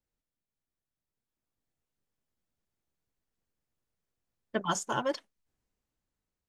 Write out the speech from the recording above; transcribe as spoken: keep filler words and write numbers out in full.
Der Masterarbeit?